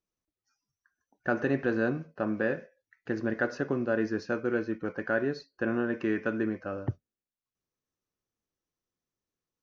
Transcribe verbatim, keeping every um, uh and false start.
Cal tenir present, també, que els mercats secundaris de cèdules hipotecàries tenen una liquiditat limitada.